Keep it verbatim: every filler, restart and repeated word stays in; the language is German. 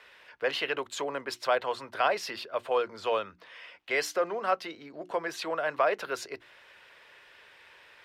welche Reduktionen bis zweitausenddreißig erfolgen sollen. Gestern nun hat die E U-Kommission ein weiteres